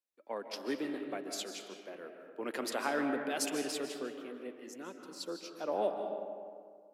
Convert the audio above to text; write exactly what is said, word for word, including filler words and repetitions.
are driven by the search for better. But when it comes to hiring, the best way to search for a candidate is not to search at all.